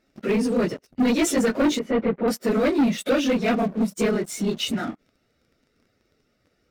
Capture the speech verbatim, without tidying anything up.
производят. Но если закончить с этой пост-иронией, что же я могу сделать лично?